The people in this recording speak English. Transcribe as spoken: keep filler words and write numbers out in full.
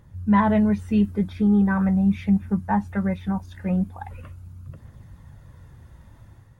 Madden received a Genie nomination for Best Original Screenplay.